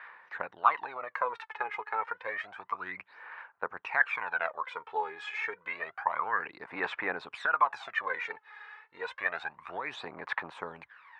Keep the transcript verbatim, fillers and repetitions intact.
Tread lightly when it comes to potential confrontations with the league. The protection of the network's employees should be a priority. If E S P N is upset about the situation, E S P N isn't voicing its concerns.